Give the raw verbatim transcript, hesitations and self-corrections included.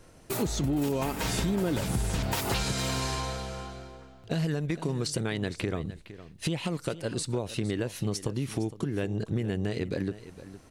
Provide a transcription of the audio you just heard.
أسبوع في ملف. أهلا بكم مستمعينا الكرام. في حلقة الأسبوع في ملف نستضيف كلا من النائب